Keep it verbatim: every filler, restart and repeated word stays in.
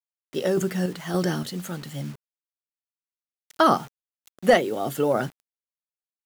the overcoat held out in front of him. "Ah, there you are, Flora."